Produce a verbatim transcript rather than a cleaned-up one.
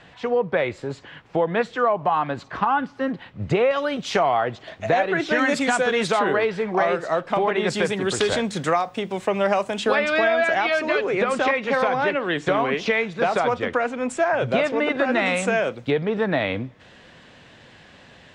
basis for Mister Obama's constant daily charge that Everything insurance that companies are raising rates. Are, are companies using rescission to drop people from their health insurance wait, wait, plans? Wait, wait, Absolutely. Don't, don't change the subject. Recently, don't change the that's subject. That's what the president said. That's Give what me the, the name. Said. Give me the name